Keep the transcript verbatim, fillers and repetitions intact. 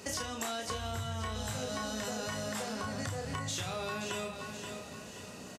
समाजा शान